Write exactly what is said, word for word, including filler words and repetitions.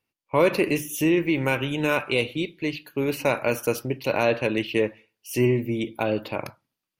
Heute ist Silvi Marina erheblich größer als das mittelalterliche Silvi Alta.